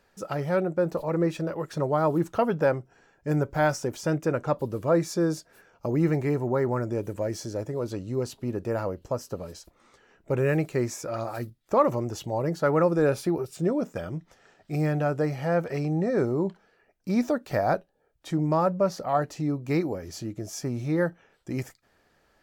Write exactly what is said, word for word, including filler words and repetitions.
I haven't been to Automation Networks in a while. We've covered them in the past. They've sent in a couple devices. Uh, we even gave away one of their devices. I think it was a U S B to Data Highway Plus device. But in any case, uh, I thought of them this morning, so I went over there to see what's new with them. And uh, they have a new EtherCAT to Modbus R T U gateway. So you can see here, the Ether